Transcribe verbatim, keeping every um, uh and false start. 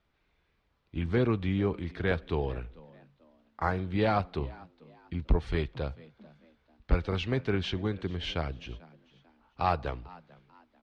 Il vero Dio, il Creatore, ha inviato il profeta per trasmettere il seguente messaggio: Adam,